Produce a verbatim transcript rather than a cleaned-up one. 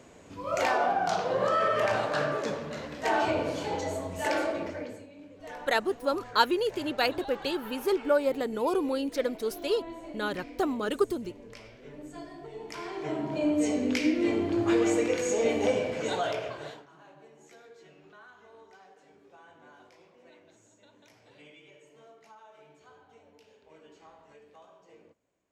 ప్రభుత్వం అవినీతిని బయటపెట్టే విజిల్ బ్లోయర్ల నోరు మూయించడం చూస్తే నా రక్తం మరుగుతుంది.